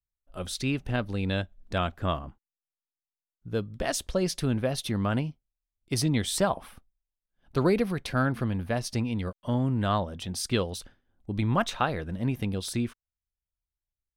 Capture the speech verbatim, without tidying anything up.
of steve pavlina dot com. The best place to invest your money is in yourself. The rate of return from investing in your own knowledge and skills will be much higher than anything you'll see